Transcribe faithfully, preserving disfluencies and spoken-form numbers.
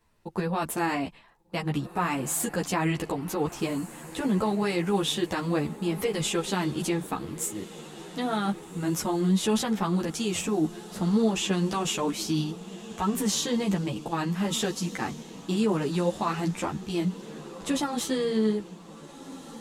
我规划在两个礼拜、四个假日的工作天，就能够为弱势单位免费的修缮一间房子。那我们从修缮房屋的技术，从陌生到熟悉，房子室内的美观和设计感也有了优化和转变，就像是